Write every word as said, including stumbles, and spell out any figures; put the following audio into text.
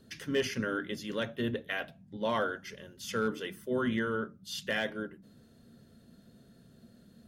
commissioner is elected at large and serves a four-year staggered